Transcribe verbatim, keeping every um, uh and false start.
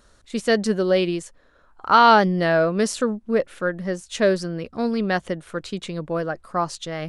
She said to the ladies, "Ah, no, Mister Whitford has chosen the only method for teaching a boy like Crossjay.